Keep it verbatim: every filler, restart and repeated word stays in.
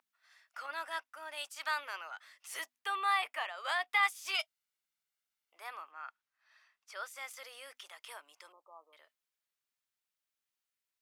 この学校で一番なのはずっと前から私。でもまあ挑戦する勇気だけは認めてあげる。